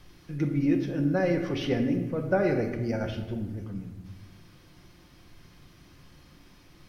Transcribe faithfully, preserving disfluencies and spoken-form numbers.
It gebiet in nije foarsjenning foar deirekreaasje te ûntwikkeljen.